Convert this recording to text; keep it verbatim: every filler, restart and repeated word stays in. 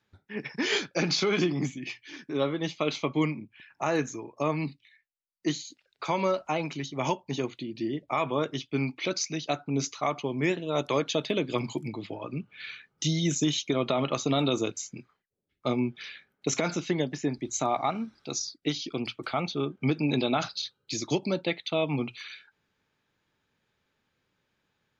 Entschuldigen Sie, da bin ich falsch verbunden. Also, ähm, ich komme eigentlich überhaupt nicht auf die Idee, aber ich bin plötzlich Administrator mehrerer deutscher Telegram-Gruppen geworden, die sich genau damit auseinandersetzen. Ähm, das Ganze fing ein bisschen bizarr an, dass ich und Bekannte mitten in der Nacht diese Gruppen entdeckt haben und